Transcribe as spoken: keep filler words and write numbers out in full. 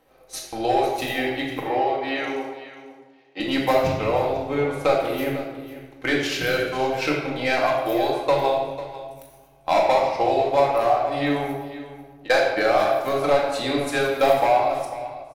с плотью и кровью, и не пошел бы в самим предшествовавшим мне апостолам, а пошел в Аравию и опять возвратился в Дамаск.